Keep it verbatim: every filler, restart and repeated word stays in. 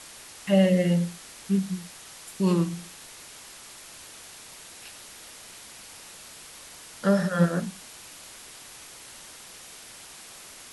É, uhum, sim, aham,